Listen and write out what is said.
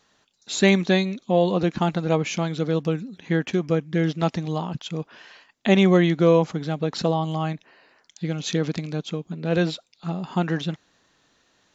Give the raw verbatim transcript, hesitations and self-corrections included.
Same thing, all other content that I was showing is available here too, but there's nothing locked. So anywhere you go, for example, Excel Online, you're going to see everything that's open. That is uh, hundreds and